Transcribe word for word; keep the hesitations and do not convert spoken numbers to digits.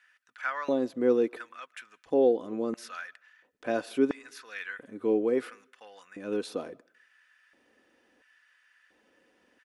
The power lines merely come up to the pole on one side, pass through the insulator, and go away from the pole on the other side.